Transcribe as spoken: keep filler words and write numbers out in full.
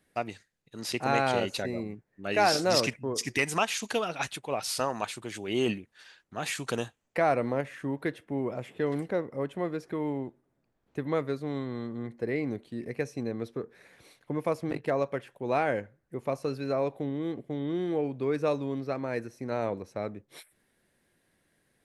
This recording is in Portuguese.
sabe? Eu não sei como é que Ah, é, Thiagão. sim. Cara, Mas diz não, que, diz tipo, que tênis machuca a articulação, machuca joelho. Machuca, né? cara, machuca, tipo, acho que a única, a última vez que eu teve uma vez um, um treino que é que assim, né, meus, pro- como eu faço meio que aula particular, eu faço às vezes aula com um, com um ou dois alunos a mais assim na aula, sabe?